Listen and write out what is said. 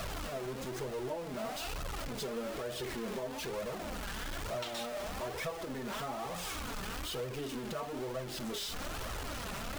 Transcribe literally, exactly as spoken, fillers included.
uh, with you for a long nut, so they're basically a bolt joiner. Uh, I cut them in half, so it gives me double the length of the